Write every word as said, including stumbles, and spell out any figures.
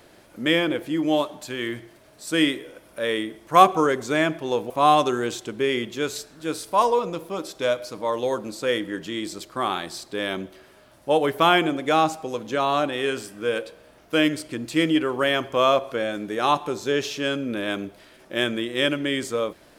Men, if you want to see a proper example of what a father is to be, just, just follow in the footsteps of our Lord and Savior, Jesus Christ. And what we find in the Gospel of John is that things continue to ramp up, and the opposition and, and the enemies of